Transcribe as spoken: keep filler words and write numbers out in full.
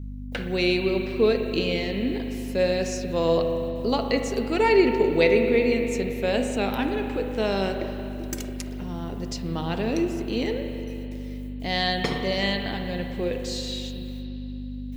We will put in, first of all, lot, it's a good idea to put wet ingredients in first. So I'm going to put the, uh, the tomatoes in, and then I'm going to put